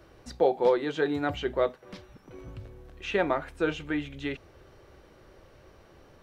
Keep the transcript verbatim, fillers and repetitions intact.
Spoko, jeżeli na przykład siema, chcesz wyjść gdzieś